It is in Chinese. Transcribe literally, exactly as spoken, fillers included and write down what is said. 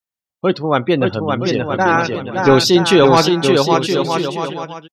会突然变得很明显，大家有兴趣的话，兴趣的话，兴趣的话，